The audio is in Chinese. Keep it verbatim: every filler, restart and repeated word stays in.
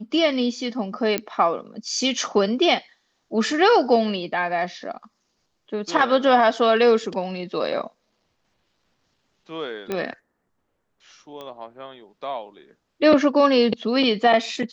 电力系统可以跑什么？骑纯电五十六公里，大概是，就差不多，就是他说六十公里左右。对对，说的好像有道理。六十公里足以在市